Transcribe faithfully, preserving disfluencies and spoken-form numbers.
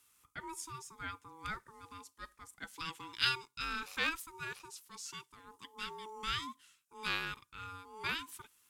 En met zoals altijd, welkom bij deze podcastaflevering. En uh, ga vandaag eens verzetten, want ik neem je mee naar uh, mijn